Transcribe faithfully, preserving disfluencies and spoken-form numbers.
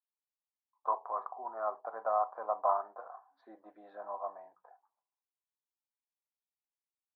Dopo alcune altre date la band si divise nuovamente.